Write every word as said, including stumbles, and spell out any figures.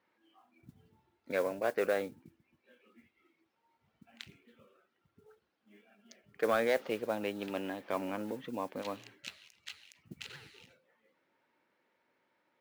Nhờ quảng bá từ đây. Cái máy ghép thì các bạn đi nhìn mình còng anh bốn số một các bạn.